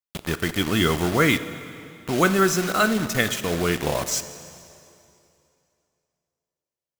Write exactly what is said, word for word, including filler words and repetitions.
significantly overweight. But when there is an unintentional weight loss,